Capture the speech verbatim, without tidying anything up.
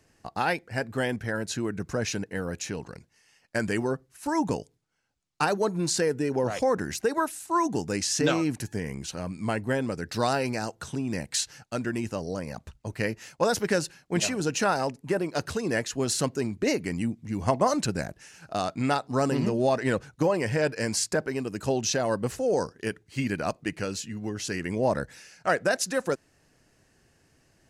I had grandparents who were Depression-era children, and they were frugal. I wouldn't say they were right. hoarders. They were frugal. They saved no. things. Um, my grandmother drying out Kleenex underneath a lamp. Okay. Well, that's because when yeah. she was a child, getting a Kleenex was something big, and you you hung on to that. Uh, not running mm-hmm. the water, you know, going ahead and stepping into the cold shower before it heated up because you were saving water. All right, that's different.